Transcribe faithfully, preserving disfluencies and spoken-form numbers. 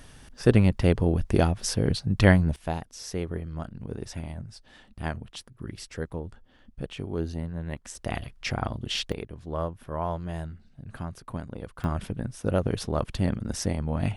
sitting at table with the officers and tearing the fat, savory mutton with his hands, down which the grease trickled. Petya was in an ecstatic, childish state of love for all men, and consequently of confidence that others loved him in the same way.